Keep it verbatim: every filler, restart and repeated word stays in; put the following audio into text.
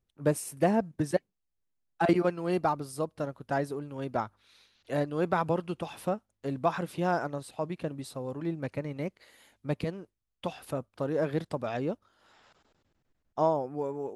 بس دهب بالذات. ايوه نويبع بالظبط، انا كنت عايز اقول نويبع. آه، نويبع برضو تحفة، البحر فيها، انا اصحابي كانوا بيصوروا لي المكان هناك، مكان تحفة بطريقة غير طبيعية. اه